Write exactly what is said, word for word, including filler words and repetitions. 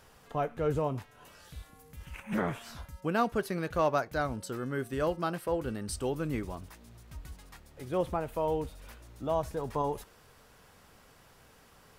Pipe goes on. Yes! We're now putting the car back down to remove the old manifold and install the new one. Exhaust manifold, last little bolt.